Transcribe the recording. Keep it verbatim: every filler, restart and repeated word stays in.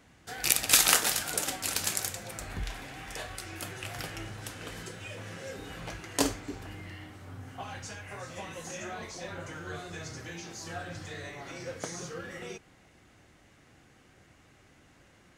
This division series day, the absurdity